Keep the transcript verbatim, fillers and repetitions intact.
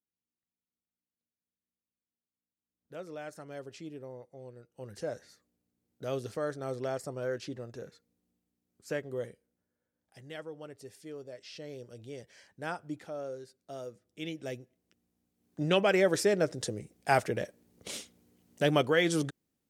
That was the last time I ever cheated on, on, on a test. That was the first and that was the last time I ever cheated on a test. Second grade. I never wanted to feel that shame again. Not because of any, like, nobody ever said nothing to me after that. Like, my grades was